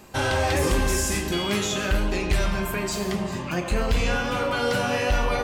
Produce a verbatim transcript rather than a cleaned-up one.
Situation think I'm facing. I can't